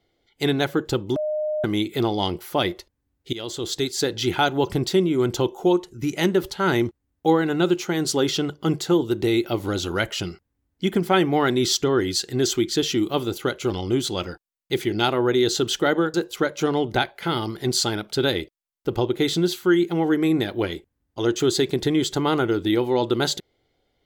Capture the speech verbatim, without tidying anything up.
in an effort to bleed the enemy in a long fight. He also states that jihad will continue until, quote, the end of time, or in another translation, until the day of resurrection. You can find more on these stories in this week's issue of the Threat Journal newsletter. If you're not already a subscriber, visit threat journal dot com and sign up today. The publication is free and will remain that way. Alert U S A continues to monitor the overall domestic